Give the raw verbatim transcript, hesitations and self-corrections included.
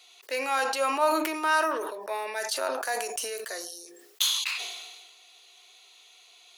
Ping ot jo mogo gimaro ruko bongo macol ka gitye ka yel.